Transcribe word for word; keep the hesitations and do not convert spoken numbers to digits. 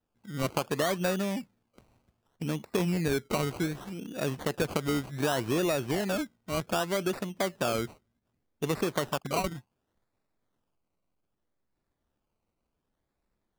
Na faculdade, mas não, não terminei, por causa que a gente só quer saber de lazer, lazer, né? Eu acaba deixando pra trás. E você faz faculdade?